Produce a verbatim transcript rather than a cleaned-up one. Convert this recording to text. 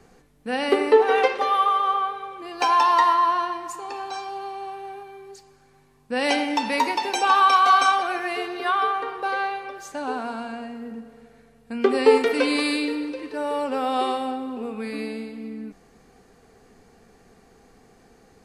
They were born Elizas, they beget the bower in yon fireside, and they think it all away.